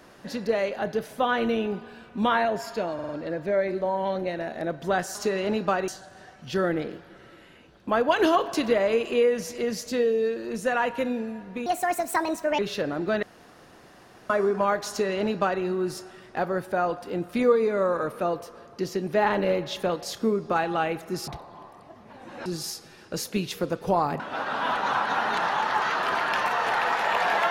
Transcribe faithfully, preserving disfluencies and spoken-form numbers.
Today, a defining milestone in a very long and a, and a blessed to anybody's journey. My one hope today is is to is that I can be a source of some inspiration. I'm going to my remarks to anybody who's ever felt inferior or felt disadvantaged, felt screwed by life. This is a speech for the Quad.